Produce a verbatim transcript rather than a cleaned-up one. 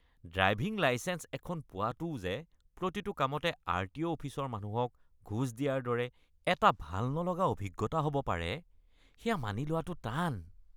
Driving licence এখন পোৱাটোও যে প্ৰতিটো কামতে আৰ টি অ' অফিচৰ মানুহক ঘোচ দিয়াৰ দৰে এটা ভাল নলগা অভিজ্ঞতা হ'ব পাৰে সেয়া মানি লোৱাটো টান।